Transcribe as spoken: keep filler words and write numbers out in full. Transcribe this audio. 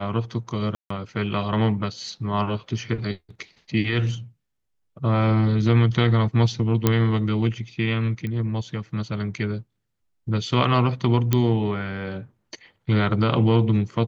رحت القاهرة في الأهرامات بس ما رحتش فيها كتير. آه زي ما قلت لك أنا في مصر برضو إيه ما بتجولش كتير، يعني ممكن إيه مصيف مثلا كده. بس هو أنا رحت برضو آه الغردقة برضو من فترة.